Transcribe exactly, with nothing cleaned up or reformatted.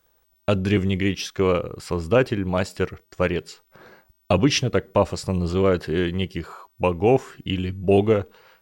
От древнегреческого «создатель», «мастер», «творец». Обычно так пафосно называют неких богов или бога,